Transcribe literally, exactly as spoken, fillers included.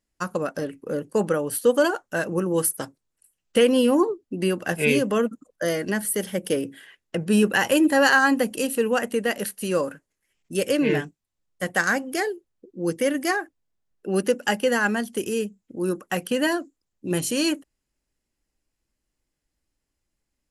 العقبة الكبرى والصغرى آه، والوسطى. تاني يوم بيبقى فيه ايه برضو آه، نفس الحكاية. بيبقى انت بقى عندك ايه في الوقت ده؟ اختيار، يا ايه اما تتعجل وترجع وتبقى كده عملت ايه، ويبقى كده مشيت